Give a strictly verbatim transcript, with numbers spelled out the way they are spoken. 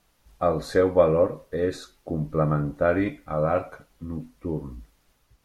El seu valor és complementari a l'arc nocturn.